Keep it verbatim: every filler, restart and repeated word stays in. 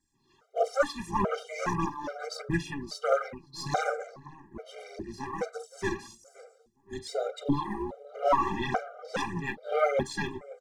Well, first and foremost, you know that this mission starting Saturday, which is the fifth. It's uh, tomorrow. Uh, yeah, Saturday. Uh, it's uh,